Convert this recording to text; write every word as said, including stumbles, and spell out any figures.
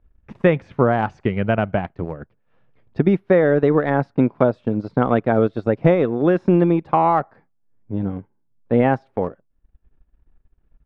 thanks for asking, and then I'm back to work. To be fair, they were asking questions. It's not like I was just like, hey, listen to me talk. You know, they asked for it.